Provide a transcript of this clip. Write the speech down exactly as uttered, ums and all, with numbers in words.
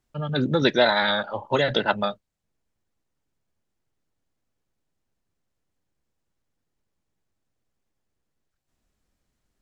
nó, nó, nó dịch ra là hố đen tử thần mà.